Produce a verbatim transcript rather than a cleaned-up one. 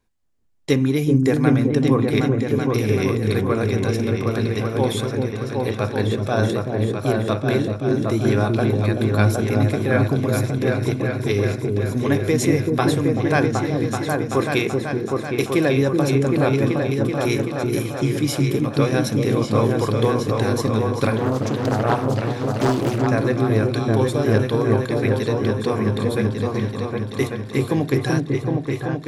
te mires internamente porque eh, recuerda que estás haciendo el papel de esposa, el papel de padre y el papel de llevar la comida a tu casa. Tienes que crear como, eh, como una especie de espacio mental, porque es que la vida pasa tan rápido que es difícil que no te vayas a sentir agotado por todo lo que estás haciendo en tu trabajo y darle prioridad a tu esposa y a todo lo que requiere tu entorno. Entonces, es como que estás, es como que